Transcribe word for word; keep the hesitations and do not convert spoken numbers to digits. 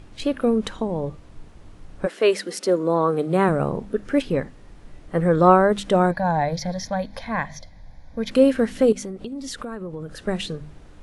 She had grown tall. Her face was still long and narrow, but prettier, and her large dark eyes had a slight cast, which gave her face an indescribable expression.